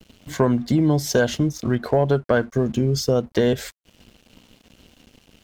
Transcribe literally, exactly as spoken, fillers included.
from demo sessions recorded by producer Dave